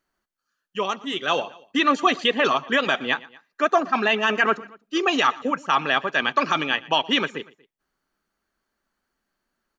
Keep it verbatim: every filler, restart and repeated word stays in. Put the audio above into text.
ย้อนพี่อีกแล้วเหรอพี่ต้องช่วยคิดให้เหรอเรื่องแบบนี้ก็ต้องทำรายงานการประชุมพี่ไม่อยากพูดซ้ำแล้วเข้าใจไหมต้องทำยังไงบอกพี่มาสิ